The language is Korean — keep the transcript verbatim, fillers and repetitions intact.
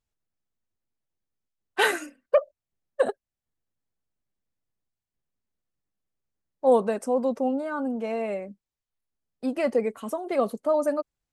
어, 네, 저도 동의하는 게 이게 되게 가성비가 좋다고 생각.